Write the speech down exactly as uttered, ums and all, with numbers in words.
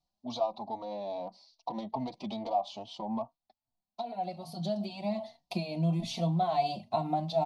usato come, come convertito in grasso, insomma. Allora le posso già dire che non riuscirò mai a mangiare